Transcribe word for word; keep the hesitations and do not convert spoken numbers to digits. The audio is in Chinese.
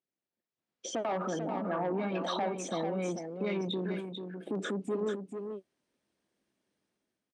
孝顺你，然后愿意掏钱，愿意愿意就是付出精力。